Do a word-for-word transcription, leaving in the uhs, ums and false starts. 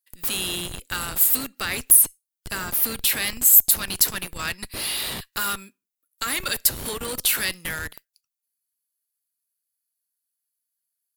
the uh, Food Bites uh, Food Trends twenty twenty-one. Um, I'm a total trend nerd.